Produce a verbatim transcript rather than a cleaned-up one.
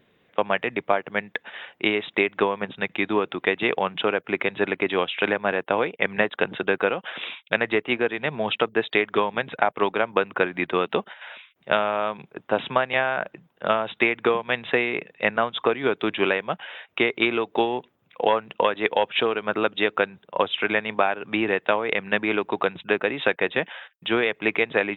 માટે ડિપાર્ટમેન્ટ એ સ્ટેટ ગવર્મેન્ટ્સને કીધું હતું કે જે ઓનશોર એપ્લિકન્ટ્સ એટલે કે જે ઓસ્ટ્રેલિયામાં રહેતા હોય એમને જ કન્સિડર કરો, અને જેથી કરીને most of the state governments આ પ્રોગ્રામ બંધ કરી દીધો હતો. તસ્માનિયા સ્ટેટ ગવર્મેન્ટ્સે એનાઉન્સ કર્યું હતું જુલાઈમાં કે એ લોકો ઓન જે ઓફશોર મતલબ જે ઓસ્ટ્રેલિયાની બહાર બી રહેતા હોય એમને બી એ લોકો કન્સિડર કરી શકે છે જો એપ્લિકેન્ટ્સ